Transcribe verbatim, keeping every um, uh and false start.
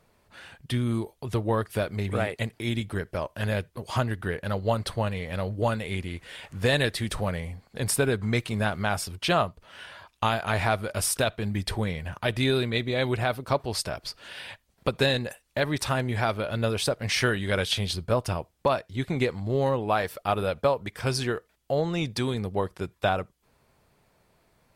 do the work that maybe right. an eighty grit belt and a one hundred grit and a one twenty and a one eighty, then a two twenty. Instead of making that massive jump, I, I have a step in between. Ideally, maybe I would have a couple steps. But then every time you have another step, and sure, you got to change the belt out, but you can get more life out of that belt because you're only doing the work that that